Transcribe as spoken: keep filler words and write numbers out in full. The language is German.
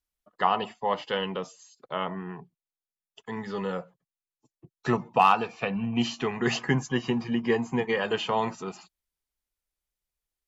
gar nicht vorstellen, dass ähm, irgendwie so eine globale Vernichtung durch künstliche Intelligenz eine reelle Chance ist.